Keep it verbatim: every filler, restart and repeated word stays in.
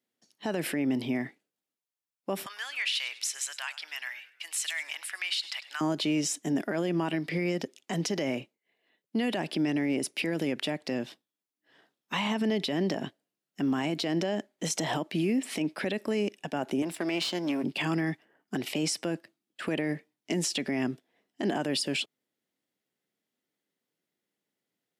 Heather Freeman here. While Familiar Shapes is a documentary considering information technologies in the early modern period and today, no documentary is purely objective. I have an agenda, and my agenda is to help you think critically about the information you encounter on Facebook, Twitter, Instagram, and other social